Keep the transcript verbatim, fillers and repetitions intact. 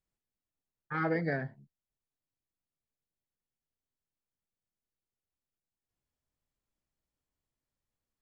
Ah, venga.